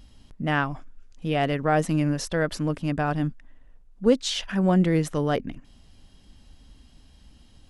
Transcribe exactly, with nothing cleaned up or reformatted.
Now," he added, rising in the stirrups and looking about him, "which, I wonder, is the lightning?"